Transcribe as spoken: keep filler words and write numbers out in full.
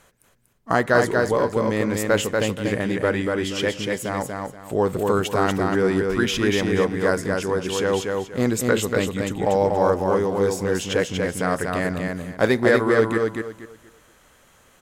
All right, guys, All right, guys welcome, welcome in. A special, special thank you to anybody who's checking us out for the first time. We really appreciate it, and we hope you guys enjoy the show. And a special thank you to all of our loyal listeners checking us out again. I think we have a really good...